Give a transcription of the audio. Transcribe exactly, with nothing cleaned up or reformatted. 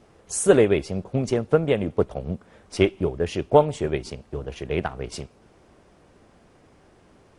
四类卫星空间分辨率不同，且有的是光学卫星，有的是雷达卫星。